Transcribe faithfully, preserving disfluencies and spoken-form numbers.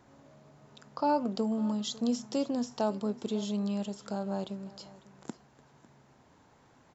как думаешь не стыдно с тобой при жене разговаривать